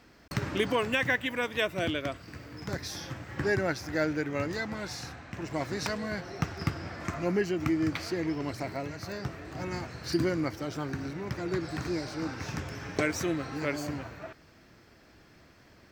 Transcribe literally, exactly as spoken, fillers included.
Λοιπόν, μια κακή βραδιά θα έλεγα. Εντάξει, δεν είμαστε στην καλύτερη βραδιά μας. Προσπαθήσαμε. Νομίζω ότι η διαιτησία λίγο μας τα χάλασε. Αλλά συμβαίνουν αυτά στον αθλητισμό. Καλή επιτυχία σε όλους. Ευχαριστούμε. Ευχαριστούμε.